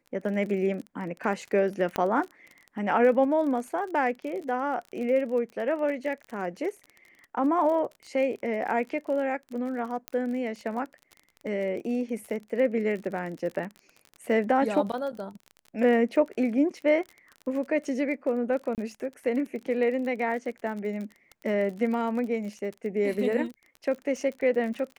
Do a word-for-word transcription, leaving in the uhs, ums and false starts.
ya da ne bileyim hani kaş gözle falan. Hani arabam olmasa belki daha ileri boyutlara varacak taciz. Ama o şey e, erkek olarak bunun rahatlığını yaşamak e, iyi hissettirebilirdi bence de. Sevda Ya çok bana da. e, çok ilginç ve ufuk açıcı bir konuda konuştuk. Senin fikirlerin de gerçekten benim e, dimağımı genişletti diyebilirim. Çok teşekkür ederim. Çok